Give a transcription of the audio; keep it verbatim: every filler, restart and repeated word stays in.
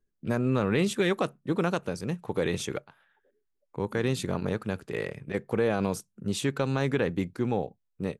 なんなの、練習が良かっ、良くなかったんですよね、公開練習が。公開練習があんま良くなくて、で、これ、あの、にしゅうかんまえぐらいビッグモー、ね、